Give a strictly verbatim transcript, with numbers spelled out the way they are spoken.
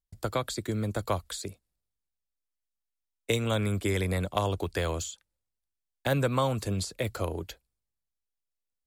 kaksikymmentäkaksi. Englanninkielinen alkuteos. And the mountains echoed.